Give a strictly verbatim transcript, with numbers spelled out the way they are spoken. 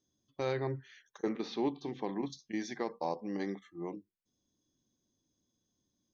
Trägern könnte so zum Verlust riesiger Datenmengen führen.